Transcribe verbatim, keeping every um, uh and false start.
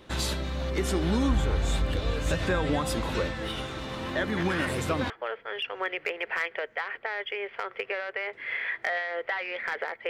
It's the losers that fail once and quit. Every winner has done. خراسان شمالی بین پنج تا ده درجه سانتیگراده. دریای خزر